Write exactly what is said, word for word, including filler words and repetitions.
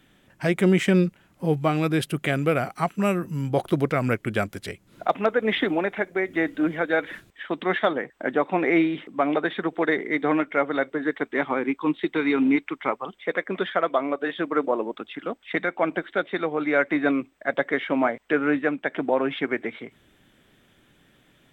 High commission of Bangladesh two Canberra, আপনার বক্তব্যটা আমরা একটু জানতে চাই। আপনাদের নিশ্চয়ই মনে থাকবে যে দুই হাজার সতেরো সালে যখন এই বাংলাদেশের উপরে এই ধরনের ট্রাভেল অ্যাডভাইজারটা দেওয়া হয়, reconsider your need to travel, সেটা কিন্তু সারা বাংলাদেশের উপরে বলবৎ ছিল। সেটার কনটেক্সটটা ছিল হোলি আর্টিজান অ্যাটাকের সময় টেরোরিজমটাকে বড় হিসেবে দেখে।